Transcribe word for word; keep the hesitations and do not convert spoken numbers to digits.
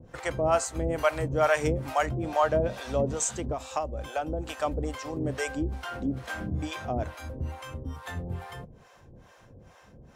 के पास में बनने जा रहे multi modal logistic hub London की कंपनी जून में देगी डी पी आर।